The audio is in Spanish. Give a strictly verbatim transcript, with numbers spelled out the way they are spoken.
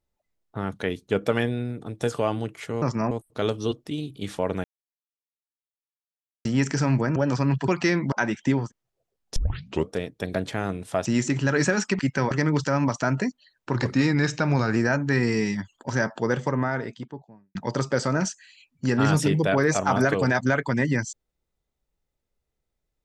Ah, ok, yo también antes jugaba mucho ¿no? Call of Duty y Fortnite. Sí, es que son buenos, bueno, son un poco porque adictivos. Te, te enganchan fácil. Sí, sí, claro. ¿Y sabes qué, Pito? Porque me gustaban bastante, porque Porque, tienen esta modalidad de, o sea, poder formar equipo con otras personas y al ah, mismo sí, tiempo te, te puedes armabas hablar con, tu, hablar con ellas.